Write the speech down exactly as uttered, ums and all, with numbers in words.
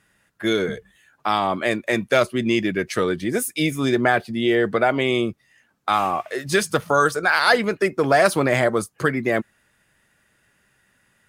good. Um, and, and thus we needed a trilogy. This is easily the match of the year, but I mean, uh, just the first, and I even think the last one they had was pretty damn.